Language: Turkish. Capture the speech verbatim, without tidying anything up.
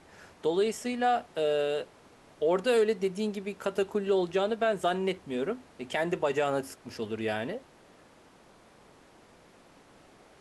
Dolayısıyla e, orada öyle dediğin gibi katakulli olacağını ben zannetmiyorum. E, kendi bacağına sıkmış olur yani.